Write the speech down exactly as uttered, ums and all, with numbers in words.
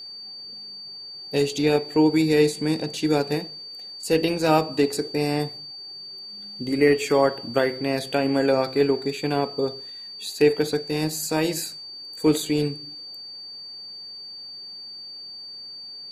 H D R pro भी है इसमें, अच्छी बात है। सेटिंग्स आप देख सकते हैं, डिलेड शॉट, ब्राइटनेस, टाइमर लगा के लोकेशन आप सेव कर सकते हैं, साइज फुल स्क्रीन,